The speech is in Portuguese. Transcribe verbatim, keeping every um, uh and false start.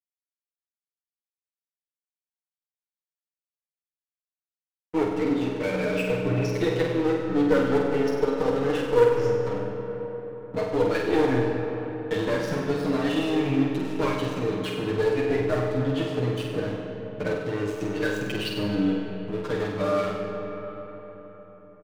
Entendi, cara. Acho que é por isso que, que a comida boa tem esse tratado nas fotos, então. Mas, pô, maneiro. Ele deve ser um personagem muito forte, assim, tipo, ele deve peitar tudo de frente pra, pra ter esse, essa questão, né? Nunca levar